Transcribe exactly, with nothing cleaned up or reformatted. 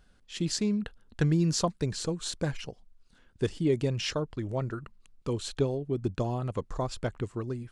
She seemed to mean something so special that he again sharply wondered, though still with the dawn of a prospect of relief.